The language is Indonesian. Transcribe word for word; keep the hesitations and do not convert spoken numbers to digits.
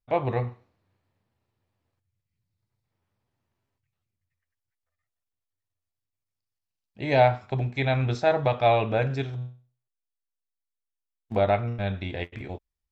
Apa bro? Iya, kemungkinan besar bakal banjir barangnya di I P O.